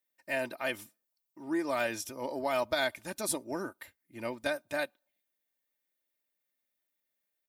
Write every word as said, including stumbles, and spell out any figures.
And I've realized a, a while back that doesn't work. You know, that that